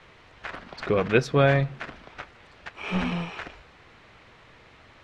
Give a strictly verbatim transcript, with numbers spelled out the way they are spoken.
Let's go up this way.